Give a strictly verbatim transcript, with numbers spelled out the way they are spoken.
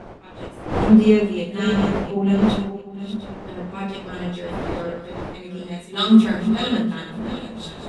India, Vietnam, Poland, project manager for anything that's long-term development plan.